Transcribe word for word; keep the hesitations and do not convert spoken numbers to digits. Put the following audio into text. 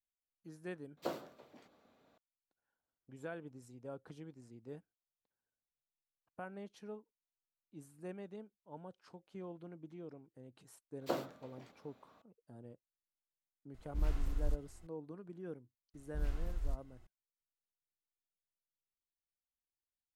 İzledim. Güzel bir diziydi, akıcı bir diziydi. Supernatural izlemedim ama çok iyi olduğunu biliyorum. Yani kesitlerinden falan çok yani mükemmel diziler arasında olduğunu biliyorum. İzlememe rağmen.